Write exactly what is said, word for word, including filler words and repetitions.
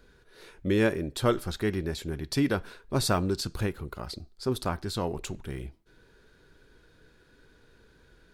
Mere end tolv forskellige nationaliteter var samlet til prækongressen, som strakte sig over to dage.